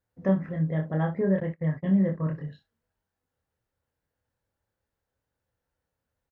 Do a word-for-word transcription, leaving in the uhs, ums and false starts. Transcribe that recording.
Está enfrente al Palacio de Recreación y Deportes.